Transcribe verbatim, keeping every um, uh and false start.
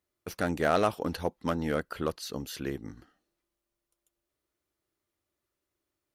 Wolfgang Gerlach und Hauptmann Jörg Klotz ums Leben.